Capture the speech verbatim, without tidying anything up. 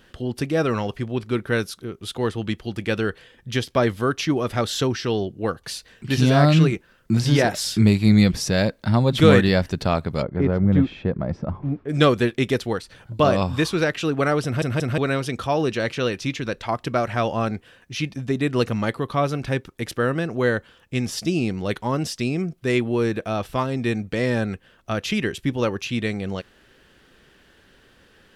pulled together, and all the people with good credit sc- scores will be pulled together just by virtue of how social works. This Keon, is actually this yes, is making me upset. How much good. more do you have to talk about? Because I'm gonna do, shit myself. No, th- it gets worse. But oh. this was actually when I was in high, high, when I was in college. I actually had a teacher that talked about how on she they did like a microcosm type experiment where in Steam, like on Steam, they would uh, find and ban uh, cheaters, people that were cheating and like.